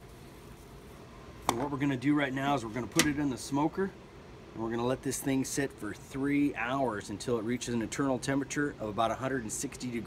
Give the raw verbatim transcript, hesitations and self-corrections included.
And what we're gonna do right now is we're gonna put it in the smoker, and we're gonna let this thing sit for three hours until it reaches an internal temperature of about one hundred sixty degrees.